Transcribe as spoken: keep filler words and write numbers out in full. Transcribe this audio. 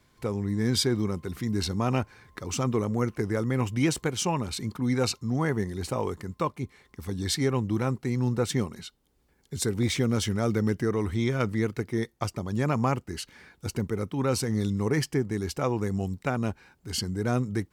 estadounidense durante el fin de semana, causando la muerte de al menos diez personas, incluidas nueve en el estado de Kentucky, que fallecieron durante inundaciones. El Servicio Nacional de Meteorología advierte que hasta mañana martes las temperaturas en el noreste del estado de Montana descenderán de